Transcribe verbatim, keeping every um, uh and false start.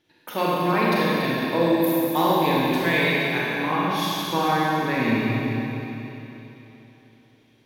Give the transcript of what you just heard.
Club Brighton and Hove Albion trained at Marsh Square Lane.